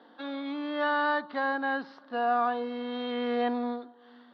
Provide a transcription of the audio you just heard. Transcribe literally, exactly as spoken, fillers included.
إِيَّاكَ نَسْتَعِينُ